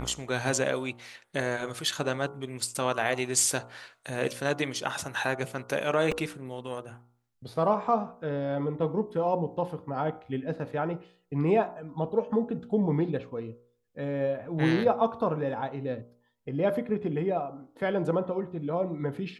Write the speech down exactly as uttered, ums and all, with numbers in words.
مش مجهزة قوي. آه، مفيش خدمات بالمستوى العالي لسه. آه، الفنادق مش أحسن حاجة. فأنت إيه رأيك إيه في الموضوع ده؟ بصراحة آه، من تجربتي اه متفق معاك للأسف، يعني إن هي مطروح ممكن تكون مملة شوية. آه، وهي مم. أكتر للعائلات، اللي هي فكرة اللي هي فعلا زي ما أنت قلت اللي هو مفيش